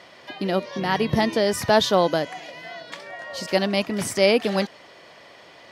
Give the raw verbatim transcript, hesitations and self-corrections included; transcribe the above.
You know, Maddie Penta is special, but she's going to make a mistake. And when